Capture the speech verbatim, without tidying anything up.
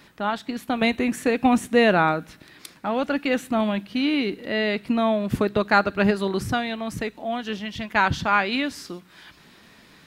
Então, acho que isso também tem que ser considerado. A outra questão aqui, é, que não foi tocada para a resolução, e eu não sei onde a gente encaixar isso,